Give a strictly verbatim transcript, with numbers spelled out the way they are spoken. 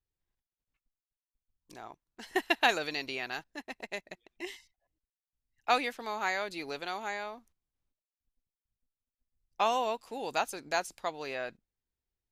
No. I live in Indiana. Oh, you're from Ohio? Do you live in Ohio? Oh, oh, cool. That's a that's probably a